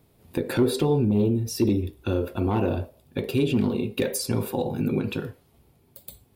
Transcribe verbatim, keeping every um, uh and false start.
The coastal Maine city of Amata occasionally gets snowfall in the winter.